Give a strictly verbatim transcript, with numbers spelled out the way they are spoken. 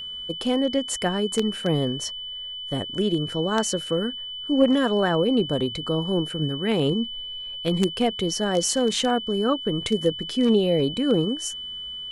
The Candidates' Guides and Friends, that leading philosopher who would not allow anybody to go home from the rain, and who kept his eyes so sharply open to the pecuniary doings